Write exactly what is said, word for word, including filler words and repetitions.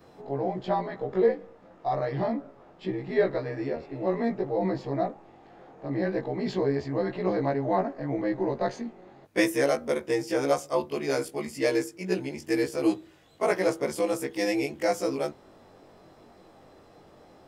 Colón, Chame, Coclé, Arraiján, Chiriquí y Alcalde Díaz. Igualmente puedo mencionar también el decomiso de diecinueve kilos de marihuana en un vehículo taxi. Pese a la advertencia de las autoridades policiales y del Ministerio de Salud para que las personas se queden en casa durante